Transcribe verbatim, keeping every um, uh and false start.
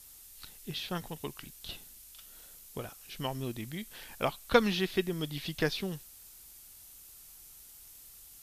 et je fais un contrôle-clic. Voilà, je me remets au début. Alors comme j'ai fait des modifications,